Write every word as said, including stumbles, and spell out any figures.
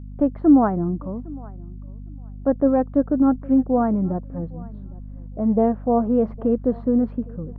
Take some wine, uncle. But the rector could not drink wine in that presence, and therefore he escaped as soon as he could.